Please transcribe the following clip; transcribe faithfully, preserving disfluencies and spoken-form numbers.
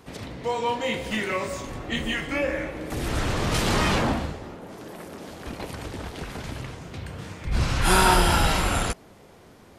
Follow me, heroes, if you dare!